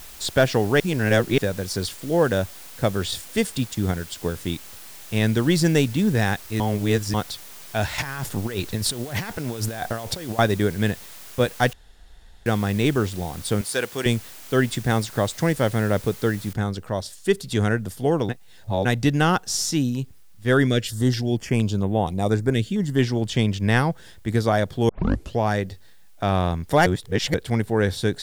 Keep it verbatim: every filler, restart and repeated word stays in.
special rating that says Florida covers fifty-two hundred square feet. And the reason they do that is with not a half rate. And so what happened was that, or I'll tell you why they do it in a minute, but I on my neighbor's lawn. So instead of putting thirty-two pounds across twenty-five hundred, I put thirty-two pounds across fifty-two hundred, the Florida lawn. And I did not see very much visual change in the lawn. Now, there's been a huge visual change now because I applied um, flag at twenty-four oh six